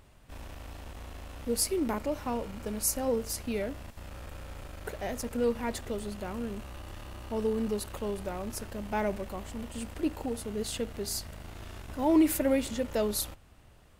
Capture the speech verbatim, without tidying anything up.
You'll see in battle how the nacelle is here. It's like a little hatch closes down and all the windows close down. It's like a battle precaution, which is pretty cool. So this ship is the only Federation ship that was